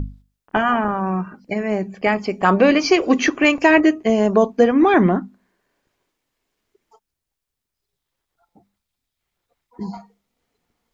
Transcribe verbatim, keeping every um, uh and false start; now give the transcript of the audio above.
Aa, evet gerçekten. Böyle şey uçuk renklerde e, botların var mı?